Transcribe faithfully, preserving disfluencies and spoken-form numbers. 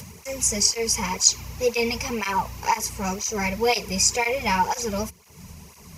and sisters hatched. They didn't come out as frogs right away. They started out as little